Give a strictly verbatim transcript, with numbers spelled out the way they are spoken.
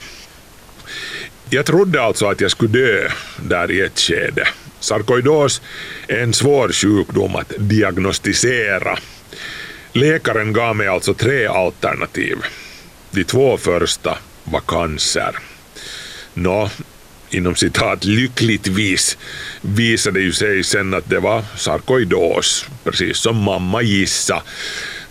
Jag trodde alltså att jag skulle dö där i ett skede. Sarkoidos är en svår sjukdom att diagnostisera. Läkaren gav mig alltså tre alternativ. De två första var cancer. Nå, inom citat lyckligtvis visade ju sig sen att det var sarkoidos, precis som mamma gissa.